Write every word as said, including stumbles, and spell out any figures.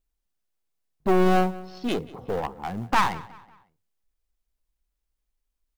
多谢款待。